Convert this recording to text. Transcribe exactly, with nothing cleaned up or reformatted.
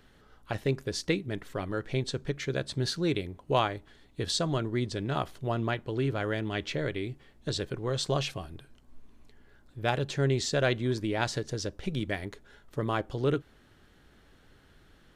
I think the statement from her paints a picture that's misleading. Why, if someone reads enough, one might believe I ran my charity as if it were a slush fund. That attorney said I'd use the assets as a piggy bank for my political